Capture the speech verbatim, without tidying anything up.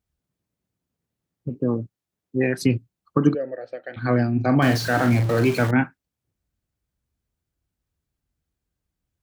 Betul. Iya sih, aku juga merasakan hal yang sama ya sekarang ya, apalagi karena